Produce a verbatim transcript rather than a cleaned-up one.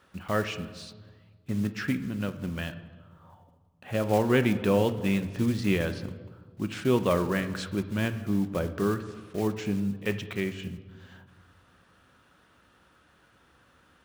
and harshness in the treatment of the men have already dulled the enthusiasm which filled our ranks with men who, by birth, fortune, education,